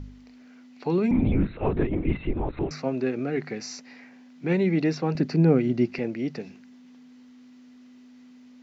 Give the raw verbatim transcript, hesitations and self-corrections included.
Following news of the invasive moths from the Americas, many readers wanted to know if they can be eaten.